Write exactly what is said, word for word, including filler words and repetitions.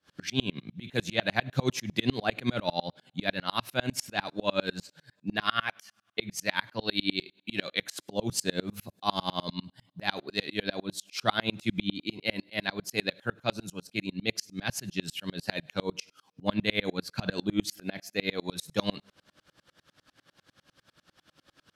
regime, because you had a head coach who didn't like him at all. You had an offense that was not exactly, you know, explosive, um, that, you know, that was trying to be, and, and I would say that Kirk Cousins was getting mixed messages from his head coach. One day it was cut it loose, the next day it was don't